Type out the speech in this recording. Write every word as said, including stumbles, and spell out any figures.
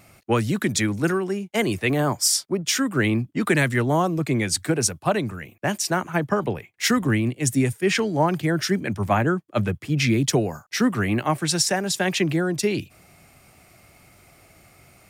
Well, you can do literally anything else. With TruGreen, you can have your lawn looking as good as a putting green. That's not hyperbole. TruGreen is the official lawn care treatment provider of the P G A Tour. TruGreen offers a satisfaction guarantee.